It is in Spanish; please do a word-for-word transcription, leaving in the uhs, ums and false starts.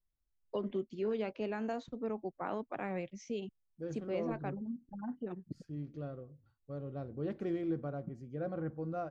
con tu tío, ya que él anda súper ocupado para ver si, si Eso es puede lo sacar otro. un espacio. Sí, claro. Bueno, dale, voy a escribirle para que siquiera me responda